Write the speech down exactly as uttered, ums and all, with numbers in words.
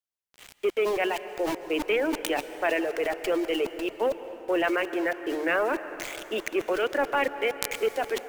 que tenga las competencias para la operación del equipo o la máquina asignada, y que por otra parte esa persona